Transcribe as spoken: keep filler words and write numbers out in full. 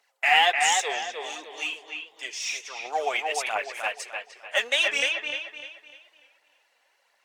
absolutely destroy this guy's defense. And maybe,